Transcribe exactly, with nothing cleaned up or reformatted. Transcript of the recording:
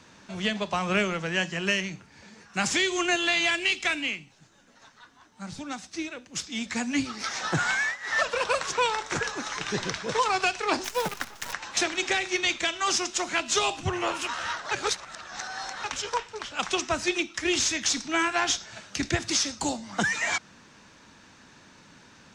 Μου βγαίνει Παπανδρέου, ρε παιδιά, και λέει να φύγουνε, λέει, οι ανίκανοι. Να έρθουν αυτοί, ρε, που οι ικανοί. Τώρα να τρελαθώ. Ξαφνικά έγινε ικανός ο Τσοχατζόπουλος. Αυτός παθαίνει κρίση εξυπνάδας και πέφτει σε κόμμα.